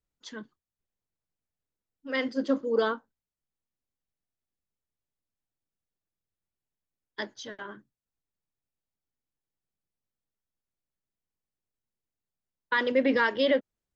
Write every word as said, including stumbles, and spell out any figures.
अच्छा, मैंने सोचा पूरा। अच्छा। पानी में भिगा के रख।